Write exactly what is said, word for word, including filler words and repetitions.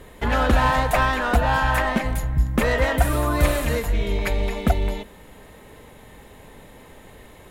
I no like, I no like, where them do is the king.